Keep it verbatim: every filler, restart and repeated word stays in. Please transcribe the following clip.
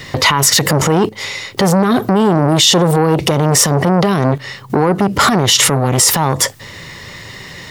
a task to complete does not mean we should avoid getting something done or be punished for what is felt.